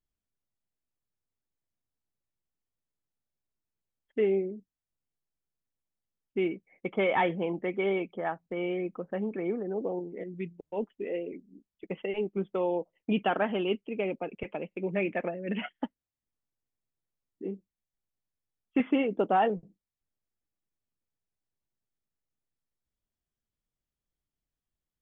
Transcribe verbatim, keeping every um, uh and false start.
Sí, sí. Es que hay gente que, que hace cosas increíbles, ¿no? Con el beatbox, eh, yo qué sé, incluso guitarras eléctricas que, pa- que parecen una guitarra de verdad. Sí, sí, sí, total.